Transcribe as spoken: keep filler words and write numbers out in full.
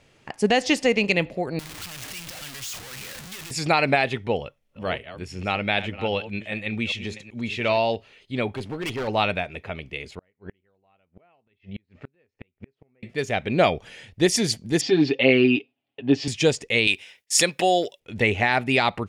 So that's just, I think, an important thing to underscore here. This is not a magic bullet. Right. This is not a magic bullet. And, and, and we should just, we should all, you know, because we're going to hear a lot of that in the coming days, right? We're going to hear a lot of, well, they should use it for this. This will make this happen. No, this is, this is a, this is just a simple, they have the opportunity